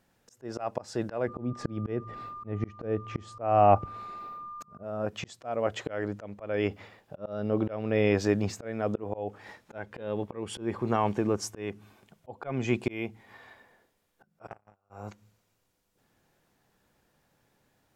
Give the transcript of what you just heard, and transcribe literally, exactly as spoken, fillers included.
ty zápasy daleko víc líbit, než když to je čistá, čistá rvačka, kdy tam padají knockdowny z jedné strany na druhou, tak opravdu si vychutnávám tyhle ty okamžiky.